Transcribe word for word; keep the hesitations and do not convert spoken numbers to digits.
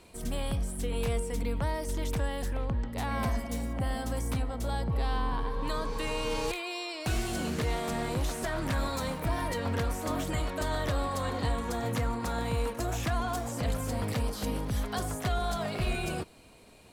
Вместе я согреваюсь лишь в твоих руках, летаю во сне в облака. Но ты играешь со мной, подобрал сложный пароль, овладел моей душой, сердце кричит «Постой!»